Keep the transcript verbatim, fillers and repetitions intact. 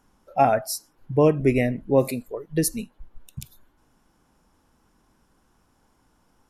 Arts, Bird began working for Disney.